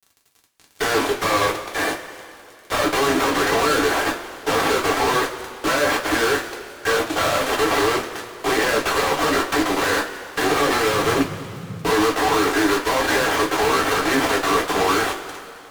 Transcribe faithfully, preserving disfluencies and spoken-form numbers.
And uh, uh, doing public awareness. Like I said before, last year in uh, Switzerland, we had twelve hundred people there. two hundred of them were reporters, either broadcast reporters or newspaper reporters.